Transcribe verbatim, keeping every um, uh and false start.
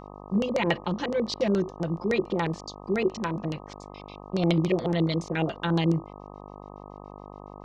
we've had a hundred shows of great guests, great topics, and you don't want to miss out on